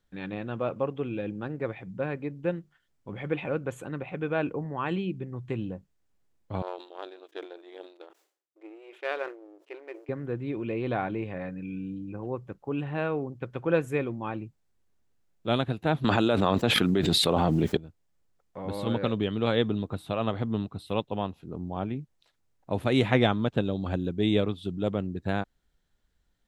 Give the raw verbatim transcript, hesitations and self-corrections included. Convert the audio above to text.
يعني انا بقى برضو ال- المانجا بحبها جدا، وبحب الحلويات، بس انا بحب بقى الام علي بالنوتيلا. اه، ام علي نوتيلا دي جامده. دي فعلا كلمة جامدة دي قليلة عليها، يعني اللي هو بتاكلها وانت بتاكلها ازاي الام علي. لا انا اكلتها في محلات، ما عملتهاش في البيت الصراحه قبل كده. بس هما اه. كانوا بيعملوها ايه بالمكسرات، انا بحب المكسرات طبعا في الام علي، او في اي حاجه عامه، لو مهلبيه رز بلبن بتاع.